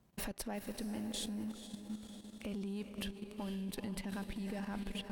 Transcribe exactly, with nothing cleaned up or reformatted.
verzweifelte Menschen erlebt und in Therapie gehabt.